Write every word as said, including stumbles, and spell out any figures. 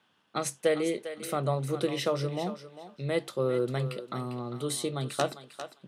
installer, enfin dans vos téléchargements, mettre euh, un dossier Minecraft.